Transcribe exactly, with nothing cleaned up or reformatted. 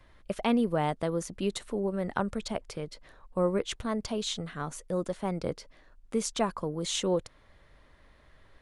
If anywhere there was a beautiful woman unprotected, or a rich plantation house ill-defended, this jackal was sure to